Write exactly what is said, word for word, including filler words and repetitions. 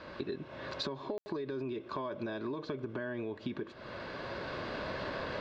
So hopefully it doesn't get caught in that. It looks like the bearing will keep it